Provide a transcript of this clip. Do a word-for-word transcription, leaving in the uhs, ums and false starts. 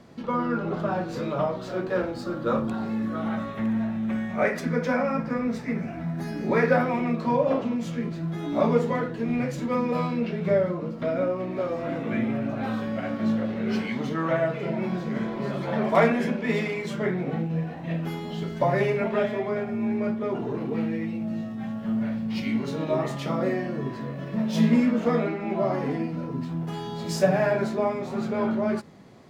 Burning flags and hawks against the dove. I took a job down the street, way down on Coleman Street. I was working next to a laundry girl with found on me. She was a rare thing, fine as a big spring, so fine a breath of wind would blow her away. She was a lost child, she was running wild. She said as long as there's no price